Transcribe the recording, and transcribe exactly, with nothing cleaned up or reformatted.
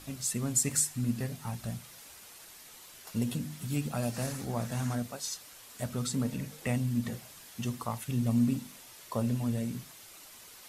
Point seven six metre आता है, लेकिन ये आ जाता है वो आता है हमारे पास अप्रोक्सीमेटली टेन मीटर, जो काफ़ी लंबी कॉलम हो जाएगी।